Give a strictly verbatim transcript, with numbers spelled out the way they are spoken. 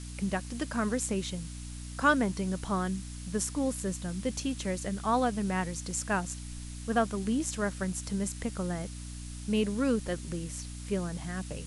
conducted the conversation, commenting upon the school system, the teachers, and all other matters discussed, without the least reference to Miss Picolet, made Ruth, at least, feel unhappy.